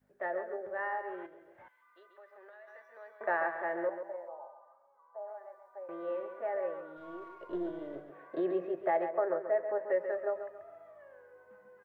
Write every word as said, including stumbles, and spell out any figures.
quitar un lugar y, y pues uno a veces no encaja, ¿no? Pero la experiencia de ir y, y visitar y conocer, pues eso es lo que